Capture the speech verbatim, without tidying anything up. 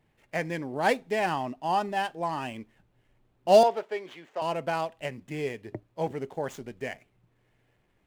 and then write down on that line all the things you thought about and did over the course of the day.